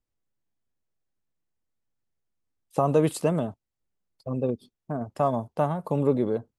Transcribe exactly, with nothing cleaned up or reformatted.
Sandviç değil mi? Sandviç. Ha, tamam. Daha kumru gibi.